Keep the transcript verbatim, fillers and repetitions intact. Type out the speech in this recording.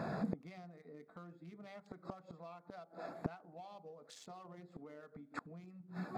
Again, it occurs even after the clutch is locked up. That wobble accelerates wear between